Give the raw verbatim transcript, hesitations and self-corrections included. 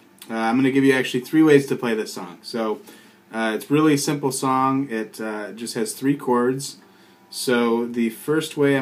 Uh, I'm going to give you actually three ways to play this song. So uh, it's really a simple song. It uh, just has three chords. So the first way I'm